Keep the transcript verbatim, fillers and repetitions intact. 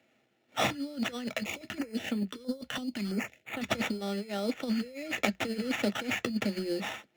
She will join executives from global companies such as L'Oreal for various activities such as interviews.